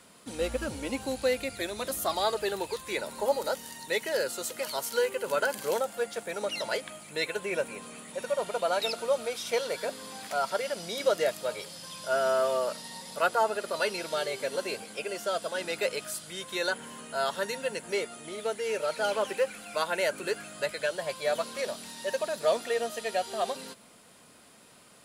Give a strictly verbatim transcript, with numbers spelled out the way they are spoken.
මේකට මිනි කූපර් එකේ පෙනුමට සමාන පෙනුමකුත් තියෙනවා. කොහොම වුණත් මේක සුසුකි හස්ලර් එකට වඩා grown up වෙච්ච පෙනුමක් තමයි මේකට දීලා තියෙන්නේ. එතකොට ඔබට බලා ගන්න පුළුවන් මේ ෂෙල් එක හරියට මී වදයක් වගේ රටාවකට තමයි නිර්මාණය කරලා තියෙන්නේ. ඒක නිසා තමයි මේක එක්ස් බී කියලා හඳුන්වන්නේ. මේ මී වදේ රටාව අපිට වාහනේ ඇතුළෙත් දැක ගන්න හැකියාවක් තියෙනවා. එතකොට ground clearance එක ගත්තාම